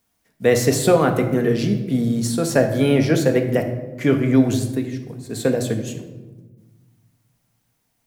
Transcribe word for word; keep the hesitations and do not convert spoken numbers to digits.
Ben, c'est ça en technologie, puis ça, ça vient juste avec de la curiosité, je crois. C'est ça la solution.